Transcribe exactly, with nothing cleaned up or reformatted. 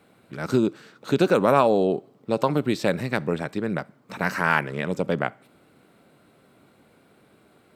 แล้วคือคือถ้าเกิดว่าเราเราต้องไปพรีเซนต์ให้กับบริษัทที่เป็นแบบธนาคารอย่างเงี้ยเราจะไปแบบ